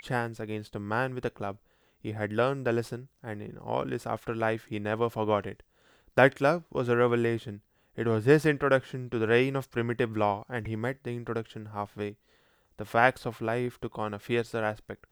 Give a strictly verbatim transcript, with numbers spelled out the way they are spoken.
chance against a man with a club, he had learned the lesson, and in all his afterlife he never forgot it. That club was a revelation. It was his introduction to the reign of primitive law, and he met the introduction halfway. The facts of life took on a fiercer aspect.